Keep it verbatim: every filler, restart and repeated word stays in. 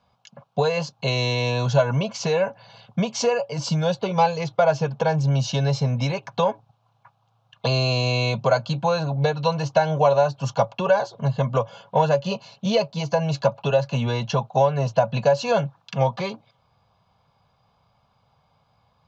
puedes eh, usar Mixer. Mixer, si no estoy mal, es para hacer transmisiones en directo. Eh, por aquí puedes ver dónde están guardadas tus capturas. Un ejemplo, vamos aquí y aquí están mis capturas que yo he hecho con esta aplicación, ¿ok?